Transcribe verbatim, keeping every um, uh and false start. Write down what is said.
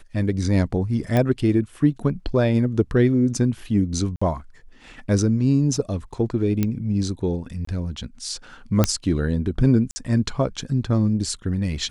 and example, he advocated frequent playing of the preludes and fugues of Bach as a means of cultivating musical intelligence, muscular independence, and touch and tone discrimination.